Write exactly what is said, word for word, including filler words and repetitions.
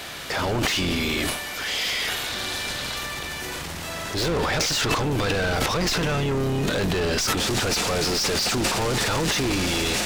County. So, herzlich willkommen bei der Preisverleihung des Gesundheitspreises des Two Point County.